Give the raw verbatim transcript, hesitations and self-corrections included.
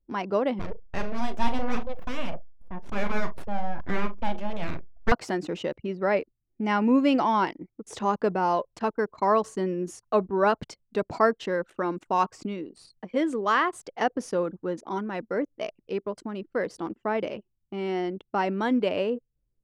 might go to him. I'm really getting what he said. So shout out to Oscar Junior Book censorship. He's right. Now, moving on, let's talk about Tucker Carlson's abrupt departure from Fox News. His last episode was on my birthday, April twenty-first, on Friday. And by Monday,